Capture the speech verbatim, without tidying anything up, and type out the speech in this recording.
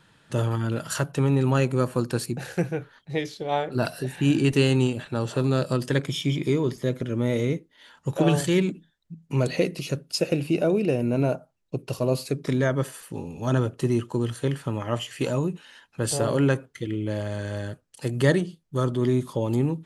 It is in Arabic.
ده خدت مني المايك بقى فقلت اسيبه. ايش معاك؟ لا، في ايه تاني؟ احنا وصلنا، قلت لك الشيش ايه، قلت لك الرماية ايه. ركوب اه. الخيل ما لحقتش اتسحل فيه قوي، لان انا كنت خلاص سبت اللعبة في وانا ببتدي ركوب الخيل، فما اعرفش فيه قوي. بس اه. هقول لك ال- الجري برضو ليه قوانينه.